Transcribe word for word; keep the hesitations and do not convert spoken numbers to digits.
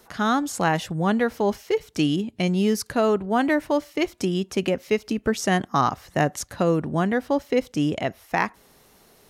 com slash wonderful fifty and use code wonderful fifty to get fifty percent off. That's code wonderful fifty at fact.